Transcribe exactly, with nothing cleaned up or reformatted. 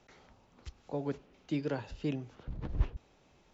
коготь тигра фильм